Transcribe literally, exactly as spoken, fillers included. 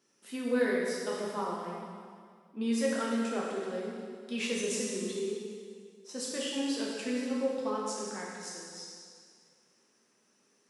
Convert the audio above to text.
Few words of the following. Music uninterruptedly, Geisha's assiduity, suspicions of treasonable plots and practices.